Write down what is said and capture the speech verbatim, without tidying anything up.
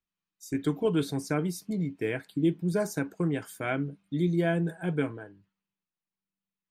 C'est au cours de son service militaire qu'il épousa sa première femme, Liliane Habermann.